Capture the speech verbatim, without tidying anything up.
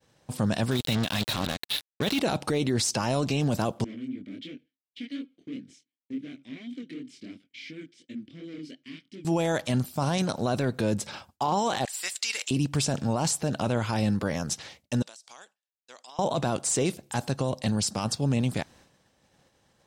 from Everything Iconic. Ready to upgrade your style game without blowing your budget? Check out Quince. They've got all the good stuff, shirts and polos, activewear, and fine leather goods, all at fifty to eighty percent less than other high-end brands. And the best part? They're all about safe, ethical, and responsible manufacturing.